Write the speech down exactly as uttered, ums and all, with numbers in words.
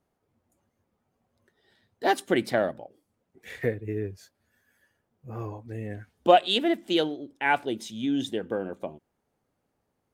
That's pretty terrible. It is. Oh, man. But even if the athletes use their burner phone,